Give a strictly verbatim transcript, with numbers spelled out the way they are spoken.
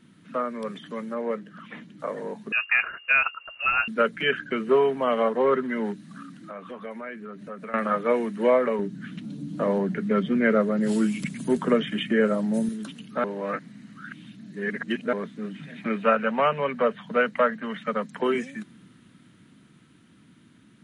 سان ولسونه او دا پیښ که زه ما غرور مې و هغه غمای دران هغه و دواړه او د ګازونه را باندې وکړه شیشې را موم او ظالمان ول بس خدای پاک دې ورسره پوه شي